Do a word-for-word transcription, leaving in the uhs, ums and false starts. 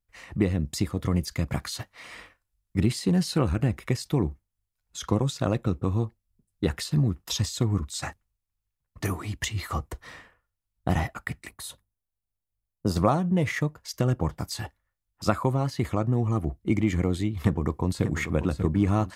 během psychotronické praxe. Když si nesl hrnek ke stolu, skoro se lekl toho, jak se mu třesou ruce. Druhý příchod. Reakitlix. Zvládne šok z teleportace. Zachová si chladnou hlavu, i když hrozí, nebo dokonce nebo už dokonce vedle probíhá